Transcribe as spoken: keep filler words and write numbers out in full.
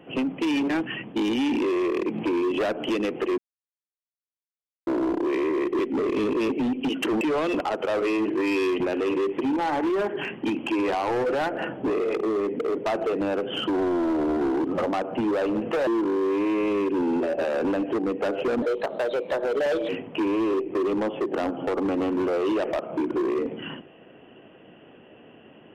Argentina y eh, que ya tiene pre Eh, instrucción a través de la ley de primarias y que ahora eh, eh, va a tener su normativa interna de la, la instrumentación de estas proyectos de ley que esperemos se transformen en ley a partir de